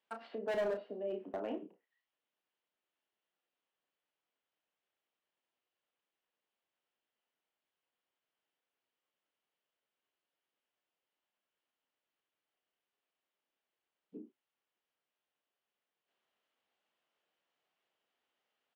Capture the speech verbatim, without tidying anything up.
Assiste dorama chinês também?